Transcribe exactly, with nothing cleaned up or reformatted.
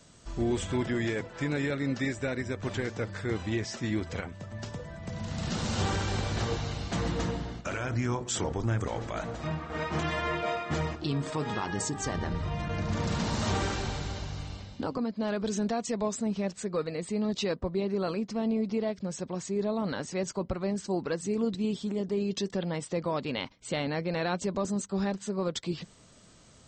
U studiju je Tina Jelin Dizdari za početak vijesti jutra. Radio Slobodna Evropa. Info dvadeset sedam. Nogometna reprezentacija Bosne i Hercegovine sinoć je pobjedila Litvaniju i direktno se plasirala na svjetsko prvenstvo u Brazilu dvije hiljade četrnaeste. godine. Sjajna generacija bosansko-hercegovačkih